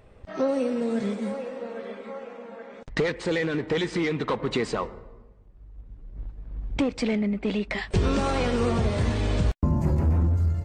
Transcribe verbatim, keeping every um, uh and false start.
తీర్చలేనని తెలిసి ఎందుకు అప్పు చేశావు? తీర్చలేనని తెలియక.